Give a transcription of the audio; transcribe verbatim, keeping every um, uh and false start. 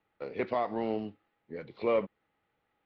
a hip hop room, you had the club